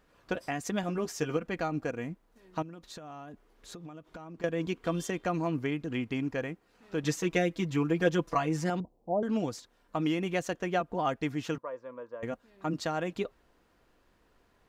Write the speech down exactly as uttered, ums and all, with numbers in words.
तो ऐसे में हम लोग सिल्वर पे काम कर रहे हैं, हम लोग मतलब काम कर रहे हैं कि कम से कम हम वेट रिटेन करें, तो जिससे क्या है कि ज्वेलरी का जो प्राइस है हम ऑलमोस्ट, हम ये नहीं कह सकते कि आपको आर्टिफिशियल प्राइस में मिल जाएगा, हम चाह रहे हैं कि